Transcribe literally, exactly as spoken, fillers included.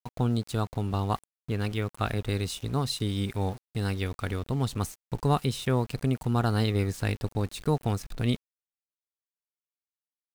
こんにちは、こんばんは。柳岡 エルエルシー の シーイーオー、柳岡亮と申します。僕は一生お客に困らないウェブサイト構築をコンセプトに、